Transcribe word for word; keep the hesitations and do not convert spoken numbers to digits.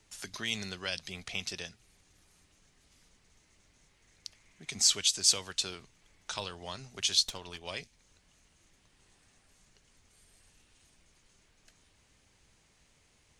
with the green and the red being painted in. We can switch this over to color one, which is totally white.